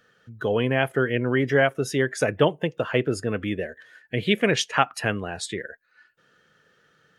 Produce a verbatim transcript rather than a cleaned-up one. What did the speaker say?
going after in redraft this year because I don't think the hype is going to be there. And he finished top ten last year.